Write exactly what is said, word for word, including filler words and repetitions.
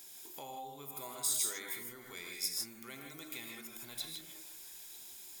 all who have gone astray from your ways, and bring them again with penitent